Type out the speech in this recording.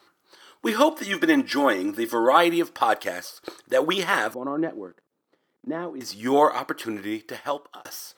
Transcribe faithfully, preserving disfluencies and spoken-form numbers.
We hope that you've been enjoying the variety of podcasts that we have on our network. Now is your opportunity to help us.